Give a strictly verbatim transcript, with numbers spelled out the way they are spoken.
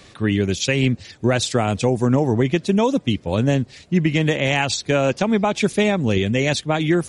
or the same restaurants over and over. We get to know the people. And then you begin to ask, uh, tell me about your family. And they ask about your